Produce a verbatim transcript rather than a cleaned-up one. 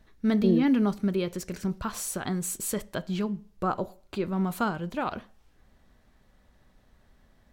Men det är mm. ju ändå något med det att det ska liksom passa ens sätt att jobba och vad man föredrar.